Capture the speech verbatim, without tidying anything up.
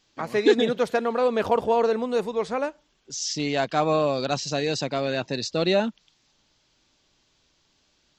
¿Hace diez minutos te han nombrado mejor jugador del mundo de fútbol sala? Sí, acabo, gracias a Dios, acabo de hacer historia.